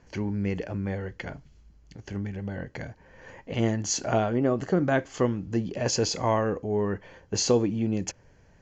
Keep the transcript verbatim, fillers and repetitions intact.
through Mid-America, through Mid-America. And, uh, you know, they're coming back from the S S R or the Soviet Union.